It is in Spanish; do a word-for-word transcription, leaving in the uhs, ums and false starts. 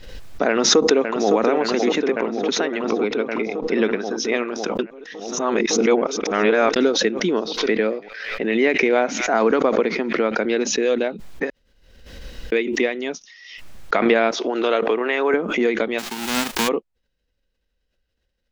Para nosotros, para como nosotros, guardamos el billete por muchos años, porque es lo que, es lo que nos enseñaron nuestros... No me dice, luego la unidad, no lo sentimos, pero en el día que vas a Europa, por ejemplo, a cambiar ese dólar, de veinte años, cambias un dólar por un euro, y hoy cambias un dólar por